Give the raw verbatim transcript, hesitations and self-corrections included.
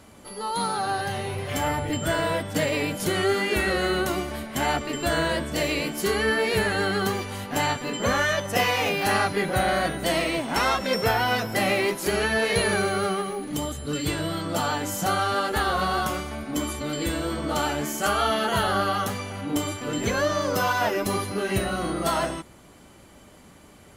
Happy birthday to you. Happy birthday to you. Happy birthday, happy birthday, happy birthday to you. Mutlu yıllar sana, mutlu yıllar sana, mutlu yıllar, mutlu yıllar.